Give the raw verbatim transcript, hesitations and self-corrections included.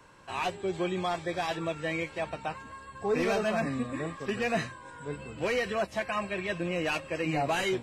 आज कोई गोली मार देगा, आज मर जाएंगे क्या पता, कोई बात नहीं, ठीक है ना। वही है जो अच्छा काम कर गया दुनिया याद करेगी भाई।